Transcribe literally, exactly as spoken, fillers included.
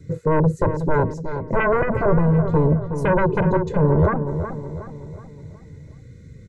four to six weeks, and then come back in so we can determine